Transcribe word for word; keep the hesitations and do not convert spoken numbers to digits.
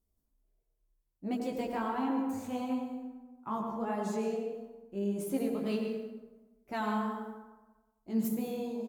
mais qui était quand même très encouragé et célébré quand une fille